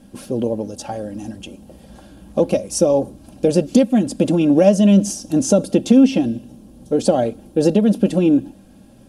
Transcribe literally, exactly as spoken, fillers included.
filled orbital that's higher in energy. Okay, so there's a difference between resonance and substitution, or sorry, there's a difference between